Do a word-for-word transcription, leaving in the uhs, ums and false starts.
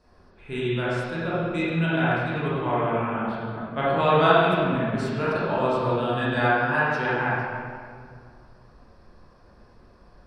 پیوسته و بدون قطعی رو به کاربران عرض می‌کنم و کاربر میتونه به صورت آزادانه در هر جهت